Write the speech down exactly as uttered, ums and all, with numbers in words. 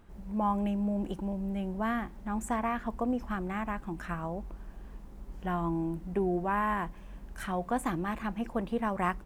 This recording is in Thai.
มองในมุมอีกมุมหนึ่งว่าน้องซาร่าเขาก็มีความน่ารักของเขาลองดูว่าเขาก็สามารถทำให้คนที่เรารัก